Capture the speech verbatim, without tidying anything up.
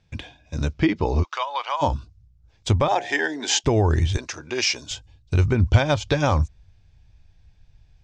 and the people who call it home. It's about hearing the stories and traditions that have been passed down